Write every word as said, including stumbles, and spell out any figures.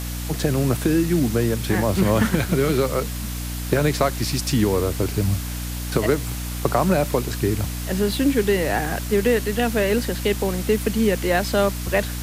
tage nogle af fede hjul med hjem til mig og sådan noget. det, var så, det har han ikke sagt de sidste ti år i hvert fald til mig. Så ja. hvem, hvor gamle er folk, der skater? Altså, jeg synes jo, det er, det er jo det, det er derfor, jeg elsker skateboarding. Det er fordi, at det er så bredt.